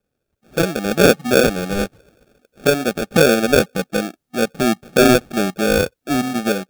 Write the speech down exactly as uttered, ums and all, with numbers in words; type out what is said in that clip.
Undvika